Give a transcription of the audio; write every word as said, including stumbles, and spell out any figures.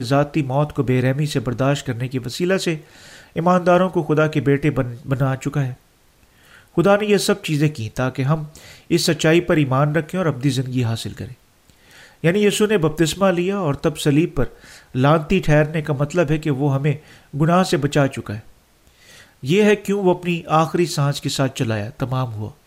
ذاتی موت کو بے رحمی سے برداشت کرنے کی وسیلہ سے ایمانداروں کو خدا کے بیٹے بن بنا چکا ہے۔ خدا نے یہ سب چیزیں کی تاکہ ہم اس سچائی پر ایمان رکھیں اور ابدی زندگی حاصل کریں۔ یعنی یسوع نے بپتسمہ لیا اور تب صلیب پر لعنتی ٹھہرنے کا مطلب ہے کہ وہ ہمیں گناہ سے بچا چکا ہے۔ یہ ہے کیوں وہ اپنی آخری سانس کے ساتھ چلایا، تمام ہوا۔